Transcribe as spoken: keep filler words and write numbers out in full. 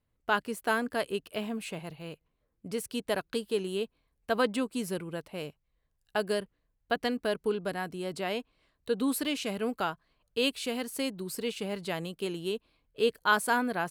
پاکستان کا ایک اہم شہر ہے جس کی ترقی کے لیے توجہ کی ضرورت ہے اگر پتن پر پل بنا دیا جائے تو دوسرے شہروں کا ایک شہر سے دوسرے شہر جانے کے لیے ایک آسان راستہ